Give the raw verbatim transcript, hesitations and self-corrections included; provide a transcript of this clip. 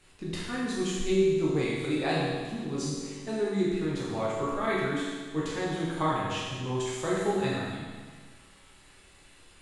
The times which paved the way for the advent of feudalism and the reappearance of large proprietors were times of carnage and most frightful anarchy.